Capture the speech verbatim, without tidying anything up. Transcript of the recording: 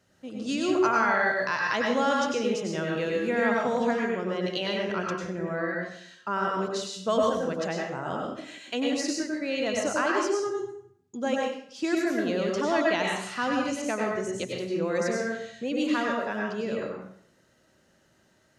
You are, I've loved getting to know you. You're a wholehearted woman and an entrepreneur, um, which both of which I love. And you're super creative. So I just want to like hear from you. Tell our guests how you discovered this gift of yours, or maybe how it found you.